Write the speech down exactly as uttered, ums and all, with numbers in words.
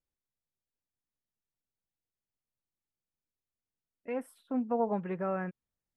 Es un poco complicado